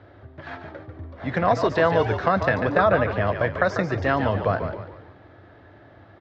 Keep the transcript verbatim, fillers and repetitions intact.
You can also download the content without an account by pressing the download button.